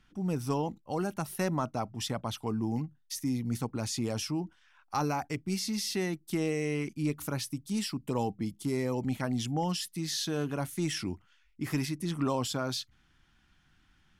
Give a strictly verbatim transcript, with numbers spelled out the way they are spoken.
πούμε εδώ όλα τα θέματα που σε απασχολούν στη μυθοπλασία σου, αλλά επίσης και οι εκφραστικοί σου τρόποι και ο μηχανισμός της γραφής σου, η χρήση της γλώσσας.